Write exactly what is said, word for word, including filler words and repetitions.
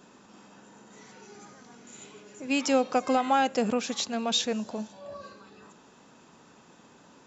видео как ломают игрушечную машинку